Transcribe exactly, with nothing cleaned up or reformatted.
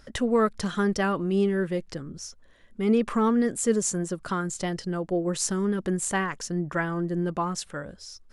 to work to hunt out meaner victims. Many prominent citizens of Constantinople were sewn up in sacks and drowned in the Bosphorus.